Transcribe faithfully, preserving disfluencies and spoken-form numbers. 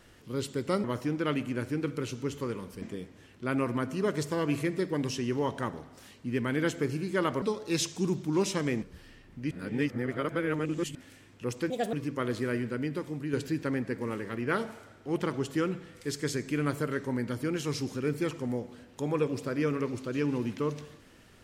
Respetando la aprobación de la liquidación del presupuesto del once, la normativa que estaba vigente cuando se llevó a cabo y de manera específica la escrupulosamente. Los técnicos municipales y el Ayuntamiento han cumplido estrictamente con la legalidad. Otra cuestión es que se quieran hacer recomendaciones o sugerencias como cómo le gustaría o no le gustaría a un auditor.